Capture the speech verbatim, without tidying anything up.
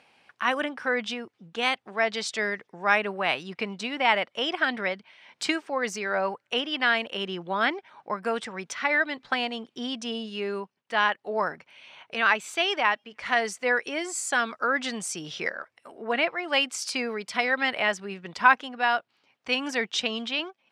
I would encourage you, get registered right away. You can do that at eight hundred, two four zero, eight nine eight one or go to retirement planning e d u dot org. You know, I say that because there is some urgency here. When it relates to retirement, as we've been talking about, things are changing